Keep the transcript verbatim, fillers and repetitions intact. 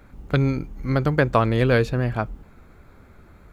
มันมันต้องเป็นตอนนี้เลยใช่ไหมครับ